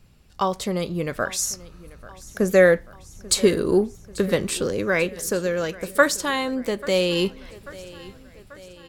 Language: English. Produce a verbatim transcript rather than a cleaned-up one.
alternate universe. Because there are two eventually, right? So they're like the first time that they